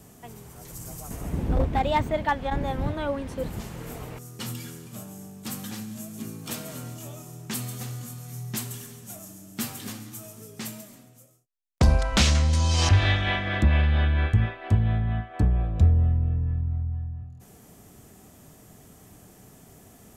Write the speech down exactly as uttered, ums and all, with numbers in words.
Me gustaría ser campeón del mundo de windsurf.